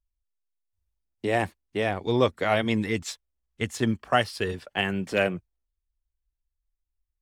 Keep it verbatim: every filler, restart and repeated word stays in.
Yeah, yeah. Well, look, I mean, it's it's impressive, and um,